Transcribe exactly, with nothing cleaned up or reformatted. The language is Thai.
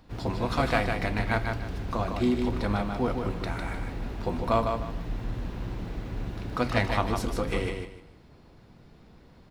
ผมก็เข้าใจกันนะครับก่อนที่ผมจะมาพูดกับคุณจ๋าผมก็ก็แทนความรู้สึกตัวเอง